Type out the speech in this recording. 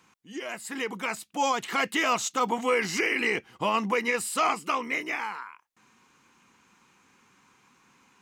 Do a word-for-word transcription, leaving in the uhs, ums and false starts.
Если бы Господь хотел, чтобы вы жили, Он бы не создал меня!